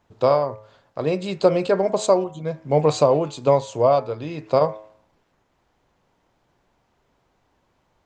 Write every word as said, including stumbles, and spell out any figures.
tal. Além de também que é bom pra saúde, né? Bom pra saúde, se dá uma suada ali e tal.